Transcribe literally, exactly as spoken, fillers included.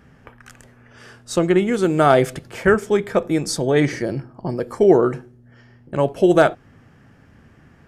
So I'm going to use a knife to carefully cut the insulation on the cord, and I'll pull that.